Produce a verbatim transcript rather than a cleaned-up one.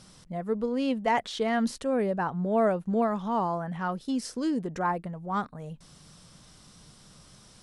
Never believed that sham story about More of More Hall and how he slew the Dragon of Wantley.